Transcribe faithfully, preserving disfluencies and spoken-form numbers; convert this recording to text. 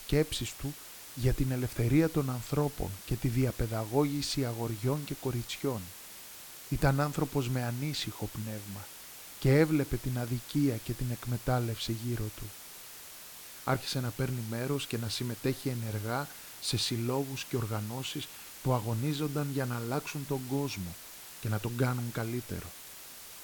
σκέψεις του για την ελευθερία των ανθρώπων και τη διαπαιδαγώγηση αγοριών και κοριτσιών. Ήταν άνθρωπος με ανήσυχο πνεύμα και έβλεπε την αδικία και την εκμετάλλευση γύρω του. Άρχισε να παίρνει μέρος και να συμμετέχει ενεργά σε συλλόγους και οργανώσεις που αγωνίζονταν για να αλλάξουν τον κόσμο και να τον κάνουν καλύτερο.